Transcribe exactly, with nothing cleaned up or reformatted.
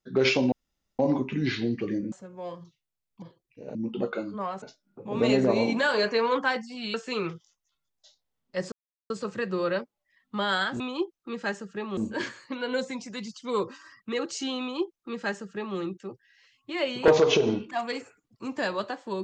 gastronômico, tudo junto ali, né? Isso é bom. É muito bacana. Nossa, é bom mesmo. Legal. E não, eu tenho vontade de ir, assim, eu sou, sou sofredora, mas me, me faz sofrer muito. No sentido de, tipo, meu time me faz sofrer muito. E aí, qual é o seu time? Talvez. Então, é Botafogo.